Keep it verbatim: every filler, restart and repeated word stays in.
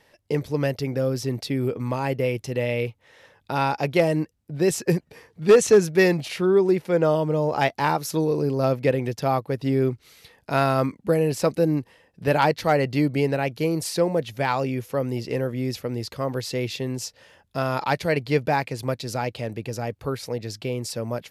implementing those into my day today. Uh, again, this this has been truly phenomenal. I absolutely love getting to talk with you. Um, Brandon, it's something that I try to do, being that I gain so much value from these interviews, from these conversations. Uh, I try to give back as much as I can because I personally just gain so much